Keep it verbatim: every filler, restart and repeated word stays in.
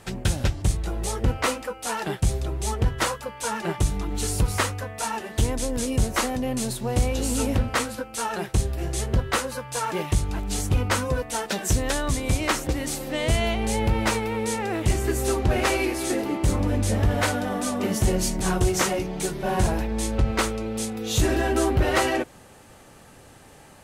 Don't wanna think about it, don't wanna talk about it. I'm just so sick about it. Can't believe it's ending this way. Just so confused about it, feeling the blues about it. I just can't do without you. Tell me, is this fair? Is this the way it's really going down? Is this how we say goodbye? Should've known better.